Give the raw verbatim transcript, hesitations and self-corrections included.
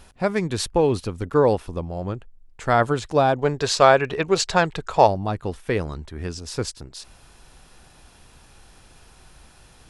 Having disposed of the girl for the moment, Travers Gladwin decided it was time to call Michael Phelan to his assistance.